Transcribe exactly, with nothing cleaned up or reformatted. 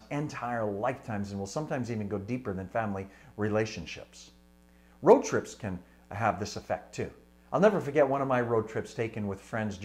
entire lifetimes and will sometimes even go deeper than family relationships. Road trips can have this effect too. I'll never forget one of my road trips taken with friends